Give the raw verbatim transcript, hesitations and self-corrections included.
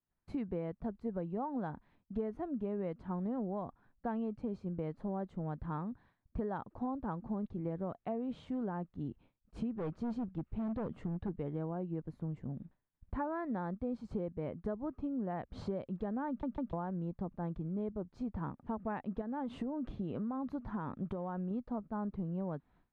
투베 탑주바 용라 게삼 게웨 장뇌워 강에 체신베 초와 중화탕 틸라 콘탕 콘킬레로 에리슈라기 지베 지십기 팬도 중투베 레와 유베송중 타이완난 댄시체베 더블팅 랩셰 이가나 칸칸와 미 톱단기 네법 지탕 파과 이가나 슈운키 망주탕 도와 미 톱단 퉁예워